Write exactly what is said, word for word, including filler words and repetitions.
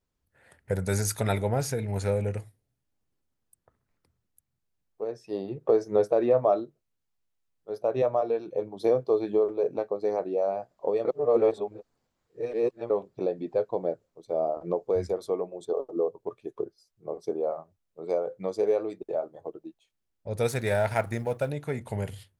Pero entonces con algo más, el Museo del Oro. Pues sí, pues no estaría mal, no estaría mal el, el museo, entonces yo le, le aconsejaría, obviamente no lo es un, eh, pero que la invite a comer, o sea, no puede ser solo Museo del Oro porque pues no sería, o sea, no sería lo ideal, mejor dicho. Otro sería Jardín Botánico y comer.